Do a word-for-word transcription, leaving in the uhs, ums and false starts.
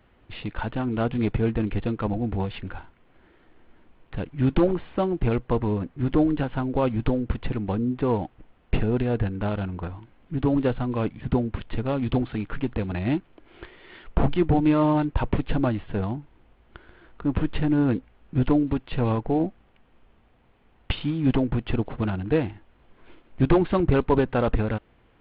가장 나중에 배열되는 개정 과목은 무엇인가? 자, 유동성 배열법은 유동자산과 유동부채를 먼저 배열해야 된다라는 거예요. 유동자산과 유동부채가 유동성이 크기 때문에 보기 보면 다 부채만 있어요. 그 부채는 유동부채하고 비유동부채로 구분하는데 유동성 배열법에 따라 배열하